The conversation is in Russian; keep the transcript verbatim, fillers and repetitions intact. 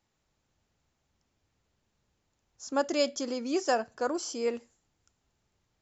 смотреть телевизор карусель